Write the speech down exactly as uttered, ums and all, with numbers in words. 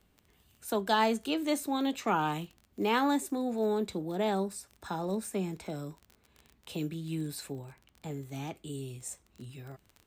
So guys, give this one a try. Now let's move on to what else Palo Santo can be used for. And that is your